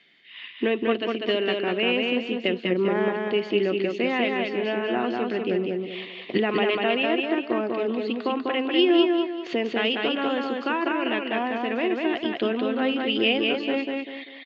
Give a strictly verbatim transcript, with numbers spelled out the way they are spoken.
No importa si te duele la cabeza, si te enfermaste, si lo que sea, el vecino al lado siempre tiene la maleta abierta con aquel musicón prendido, sentadito al lado de su carro, la caja de cerveza y todo el mundo ahí riéndose.